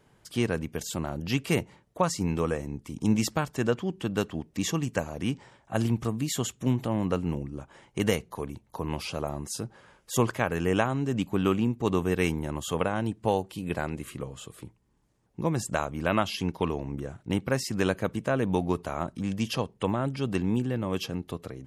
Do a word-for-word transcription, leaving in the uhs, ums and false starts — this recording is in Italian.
Schiera di personaggi che, quasi indolenti, in disparte da tutto e da tutti, solitari, all'improvviso spuntano dal nulla, ed eccoli, con nonchalance, solcare le lande di quell'Olimpo dove regnano sovrani pochi grandi filosofi. Gómez Dávila nasce in Colombia, nei pressi della capitale Bogotà, il diciotto maggio del millenovecentotredici.